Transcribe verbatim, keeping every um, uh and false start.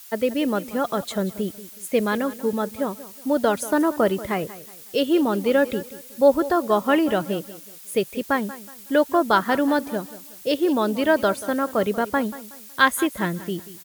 ଦେବୀ ମଧ୍ୟ ଅଛନ୍ତି, ସେମାନଙ୍କୁ ମଧ୍ୟ ମୁଁ ଦର୍ଶନ କରିଥାଏ। ଏହି ମନ୍ଦିରଟି ବହୁତ ଗହଳି ରହେ, ସେଥିପାଇଁ ଲୋକ ବାହାରୁ ମଧ୍ୟ ଏହି ମନ୍ଦିର ଦର୍ଶନ କରିବା ପାଇଁ ଆସିଥାନ୍ତି।